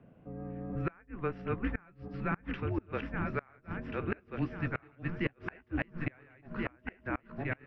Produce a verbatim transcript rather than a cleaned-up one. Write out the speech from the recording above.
Sage was, sage was, sage was, wusste, wisst ihr,